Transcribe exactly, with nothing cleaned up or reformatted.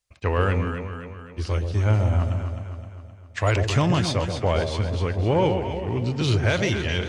to her, and he's like, yeah, try to kill myself twice. And he's like, whoa, this is heavy.